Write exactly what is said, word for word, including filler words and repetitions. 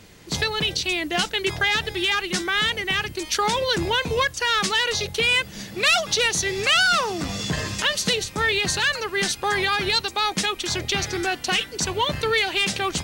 Filling each hand up and be proud to be out of your mind and out of control. And one more time, loud as you can. No, Jesse, no! I'm Steve Spurrier. I'm the real Spurrier. All you other ball coaches are just imitating. So won't the real head coach